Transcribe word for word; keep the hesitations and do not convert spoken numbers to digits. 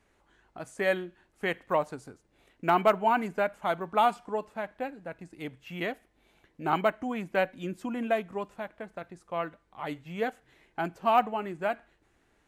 uh, cell fate processes. Number one is that fibroblast growth factor, that is F G F. Number two is that insulin like growth factors, that is called I G F, and third one is that